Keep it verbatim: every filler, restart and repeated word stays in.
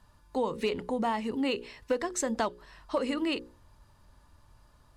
của Viện Cuba hữu nghị với các dân tộc, Hội hữu nghị